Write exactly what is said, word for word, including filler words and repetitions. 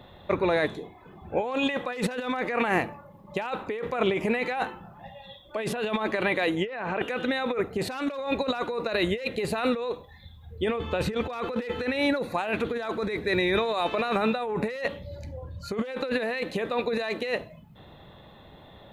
को लगा के ओनली पैसा जमा करना है, क्या पेपर लिखने का, पैसा जमा करने का। ये हरकत में अब किसान लोगों को लाखों होता रहे। ये किसान लोग यू नो तहसील को आपको देखते नहीं, यू नो फॉरेस्ट को आपको देखते नहीं, यू नो अपना धंधा उठे, सुबह तो जो है खेतों को जाके